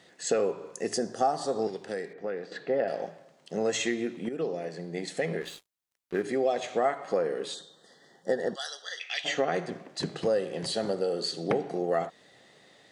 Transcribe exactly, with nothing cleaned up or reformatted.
So it's impossible to play, play a scale unless you're u- utilizing these fingers. But if you watch rock players, and, and by the way, I tried to, to play in some of those local rock,